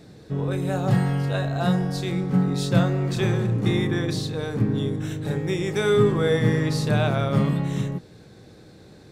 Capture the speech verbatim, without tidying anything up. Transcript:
我要再安静地想着你的身影和你的微笑。